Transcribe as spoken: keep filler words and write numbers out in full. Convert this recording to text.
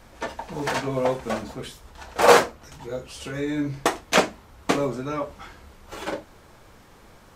hold the door open and push it straight in, close it up.